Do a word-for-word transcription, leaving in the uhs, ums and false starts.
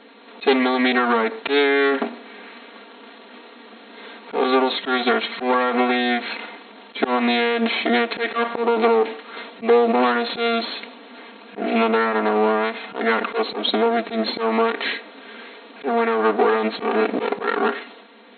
ten millimeter right there. Those little screws, there's four I believe, two on the edge. You're going to take off all those little bulb harnesses. There's another, I don't know why. I got close-ups of everything so much. I went overboard on some of it, but whatever.